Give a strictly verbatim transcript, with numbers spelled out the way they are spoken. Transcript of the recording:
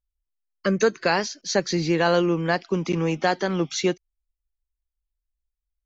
En tot cas, s'exigirà a l'alumnat continuïtat en l'opció triada.